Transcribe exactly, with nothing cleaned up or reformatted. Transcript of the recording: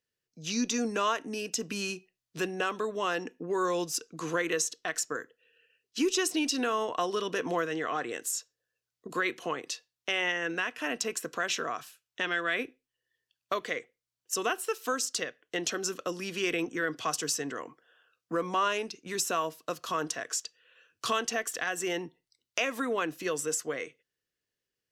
You do not need to be the number one world's greatest expert. You just need to know a little bit more than your audience. Great point. And that kind of takes the pressure off. Am I right? Okay, so that's the first tip in terms of alleviating your imposter syndrome. Remind yourself of context. Context as in everyone feels this way.